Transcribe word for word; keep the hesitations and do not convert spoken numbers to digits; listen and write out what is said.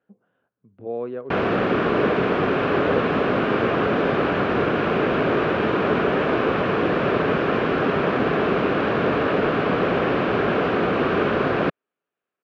bo ja